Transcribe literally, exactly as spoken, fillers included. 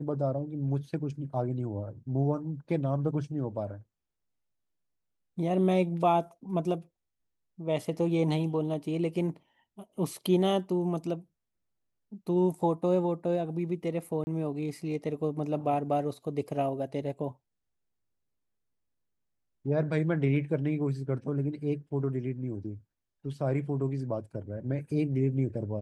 बता रहा हूँ कि मुझसे कुछ नहीं, आगे नहीं हुआ, मूव ऑन के नाम पे कुछ नहीं हो पा रहा है। यार मैं एक बात मतलब, वैसे तो ये नहीं बोलना चाहिए लेकिन उसकी ना तू मतलब तू फोटो है वोटो है अभी भी तेरे फोन में होगी, इसलिए तेरे को मतलब बार बार उसको दिख रहा होगा तेरे को। यार भाई मैं डिलीट करने की कोशिश करता हूँ लेकिन एक फोटो डिलीट नहीं होती। तू सारी फोटो की बात कर रहा है, मैं एक डिलीट नहीं कर पा